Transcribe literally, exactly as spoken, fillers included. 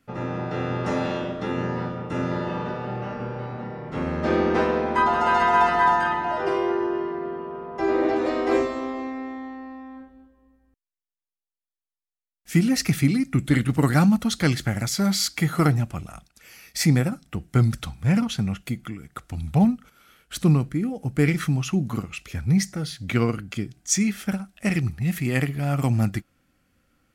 Φίλες και φίλοι του τρίτου προγράμματος, καλησπέρα σας και χρόνια πολλά. Σήμερα το πέμπτο μέρος ενός κύκλου εκπομπών, στον οποίο ο περίφημος Ούγγρος πιανίστας Γκιόργε Τσίφρα ερμηνεύει έργα ρομαντικού.